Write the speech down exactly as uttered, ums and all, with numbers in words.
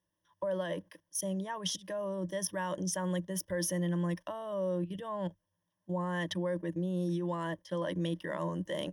or like saying, yeah, we should go this route and sound like this person. And I'm like, oh, you don't want to work with me. You want to like make your own thing.